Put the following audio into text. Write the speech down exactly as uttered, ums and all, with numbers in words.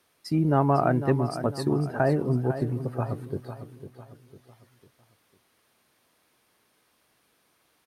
Sie nahm an Demonstrationen teil und wurde wieder verhaftet.